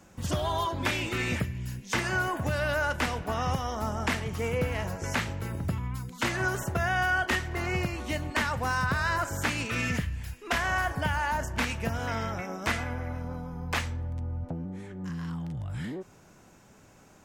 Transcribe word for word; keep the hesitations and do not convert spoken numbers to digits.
Told me you were the one, yes. You smiled at me and now I see my life's begun.